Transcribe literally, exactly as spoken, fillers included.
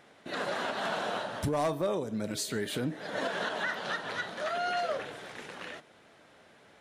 Bravo, administration.